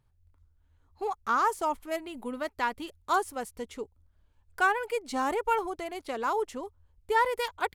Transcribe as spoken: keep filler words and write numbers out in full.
હું આ સોફ્ટવેરની ગુણવત્તાથી અસ્વસ્થ છું કારણ કે જ્યારે પણ હું તેને ચલાવું છું ત્યારે તે અટકી જાય છે.